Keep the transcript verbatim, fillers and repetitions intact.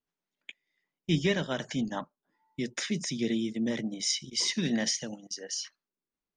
Iger ɣer tinna, yeṭṭef-itt gar yidmaren-is, yessuden-as tawenza-s.